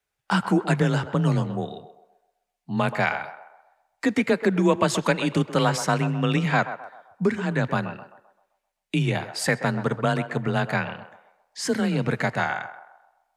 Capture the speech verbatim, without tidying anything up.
Aku adalah penolongmu. Maka ketika kedua pasukan itu telah saling melihat berhadapan, ia, setan, berbalik ke belakang seraya berkata,